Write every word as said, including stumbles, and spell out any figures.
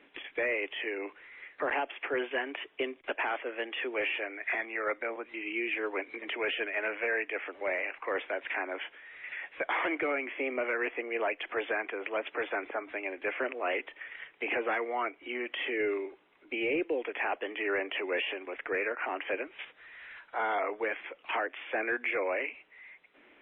today to perhaps present in the path of intuition and your ability to use your intuition in a very different way. Of course, that's kind of the ongoing theme of everything we like to present is let's present something in a different light, because I want you to be able to tap into your intuition with greater confidence, uh, with heart-centered joy,